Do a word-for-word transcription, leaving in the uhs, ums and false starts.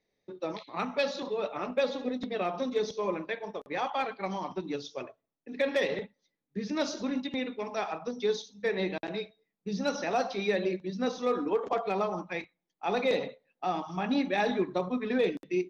ఆన్పేస్ ఆన్పేస్ గురించి మీరు అర్థం చేసుకోవాలంటే కొంత వ్యాపార క్రమం అర్థం చేసుకోవాలి. ఎందుకంటే బిజినెస్ గురించి మీరు కొంత అర్థం చేసుకుంటేనే కానీ బిజినెస్ ఎలా చేయాలి, బిజినెస్ లో లోటుపాట్లు ఎలా ఉంటాయి, అలాగే మనీ వాల్యూ డబ్బు విలువ ఏంటి,